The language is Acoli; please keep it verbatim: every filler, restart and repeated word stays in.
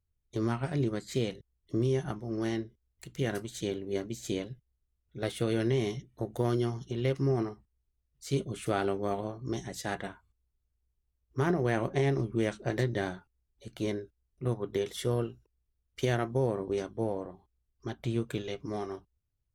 I mwaka alip acel mia abongwen ki pyera abicel wiye abicel, lacoyone ogonyo I leb munu ci ocwalo woko me acata. Man oweko en oywek adada I kin lobo del col pyera aboro wiye aboro ma tiyo ki leb munu.